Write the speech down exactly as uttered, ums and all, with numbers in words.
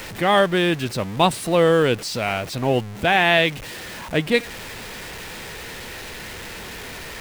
garbage, it's a muffler, it's, uh, it's an old bag. I get